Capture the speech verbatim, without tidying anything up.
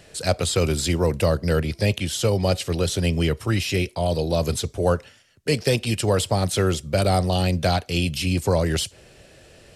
This episode of Zero Dark Nerdy. Thank you so much for listening. We appreciate all the love and support. Big thank you to our sponsors, bet online dot a g, for all your